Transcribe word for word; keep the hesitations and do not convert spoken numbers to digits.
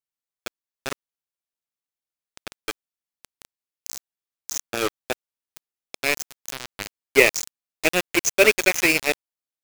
Yes, and uh, it's funny because actually, uh,